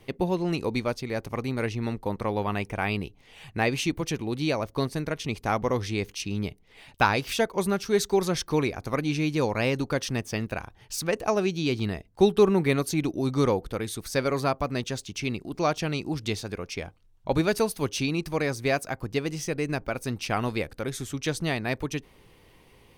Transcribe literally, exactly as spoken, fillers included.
nepohodlní obyvatelia tvrdým režimom kontrolovanej krajiny. Najvyšší počet ľudí ale v koncentračných táboroch žije v Číne. Tá ich však označuje skôr za školy a tvrdí, že ide o reedukačné centrá. Svet ale vidí jediné: kultúrnu genocídu Ujgurov, ktorí sú v severozápadnej časti Číny utláčaní už desaťročia. Obyvateľstvo Číny tvoria z viac ako deväťdesiatjeden percent Čanovia, ktorí sú súčasne aj najpočet